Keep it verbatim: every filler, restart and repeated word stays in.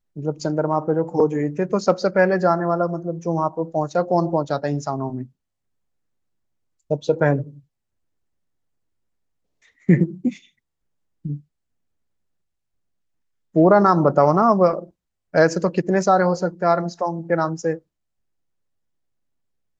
मतलब चंद्रमा पे जो खोज हुई थी, तो सबसे पहले जाने वाला मतलब जो वहां पे पहुंचा, कौन पहुंचा था इंसानों में सबसे पहले? पूरा नाम बताओ ना अब। ऐसे तो कितने सारे हो सकते हैं आर्मस्ट्रॉन्ग के नाम से।